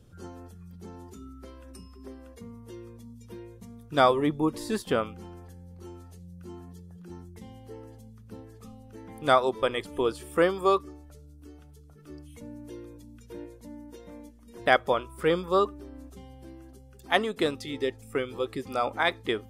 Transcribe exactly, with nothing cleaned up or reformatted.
Now reboot system. Now open Xposed Framework. Tap on Framework and you can see that framework is now active.